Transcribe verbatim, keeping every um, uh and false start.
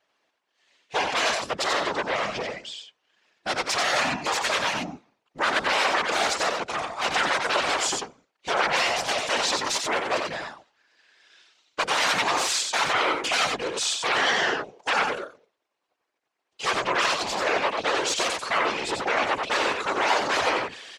He passed the baton to LeBron James. And the time is coming where LeBron will pass that baton on the records. He remains the face of the sport right now. But the analysts and other candidates are quieter. Kevin Durant's very popular, Steph Curry is a very popular, Kawhi Leonard